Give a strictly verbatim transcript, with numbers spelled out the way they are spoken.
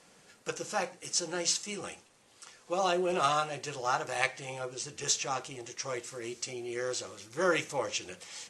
But the fact, it's a nice feeling. Well, I went on, I did a lot of acting. I was a disc jockey in Detroit for eighteen years. I was very fortunate.